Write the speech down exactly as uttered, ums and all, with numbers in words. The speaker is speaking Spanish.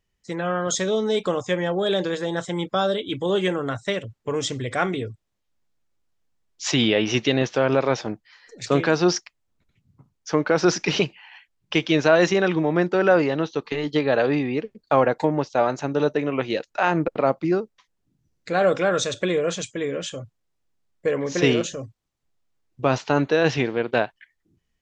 Destinaron a no sé dónde y conoció a mi abuela, entonces de ahí nace mi padre y puedo yo no nacer por un simple cambio. Sí, ahí sí tienes toda la razón. Es Son que, casos, son casos que, que quién sabe si en algún momento de la vida nos toque llegar a vivir, ahora como está avanzando la tecnología tan rápido. claro, claro, o sea, es peligroso, es peligroso, pero muy Sí, peligroso. bastante a decir verdad.